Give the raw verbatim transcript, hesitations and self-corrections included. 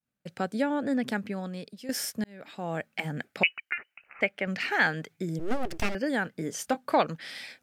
på att jag, Nina Campioni, just nu har en podd second hand i Modgallerian i Stockholm.